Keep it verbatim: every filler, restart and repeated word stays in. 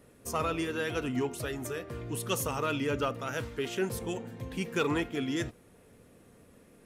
सहारा लिया जाएगा जो योग साइंस है, उसका सहारा लिया जाता है पेशेंट्स को ठीक करने के लिए।